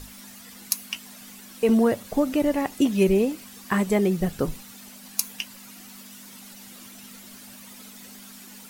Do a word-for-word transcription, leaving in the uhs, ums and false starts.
ĩmwe kuongerera igĩrĩ anja nĩ ithatũ.